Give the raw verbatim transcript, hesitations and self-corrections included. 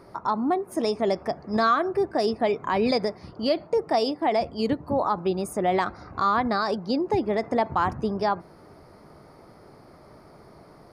அம்மன் சிலைகளுக்கு நான்கு கைகள் அல்லது எட்டு கைகளை இருக்கும் அப்படின்னு சொல்லலாம். ஆனால் இந்த இடத்துல பார்த்தீங்க